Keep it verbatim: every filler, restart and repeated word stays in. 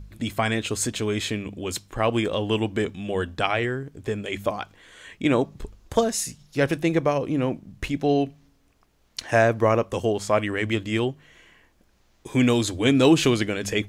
the financial situation was probably a little bit more dire than they thought. You know, p- plus you have to think about, you know, people have brought up the whole Saudi Arabia deal. Who knows when those shows are going to take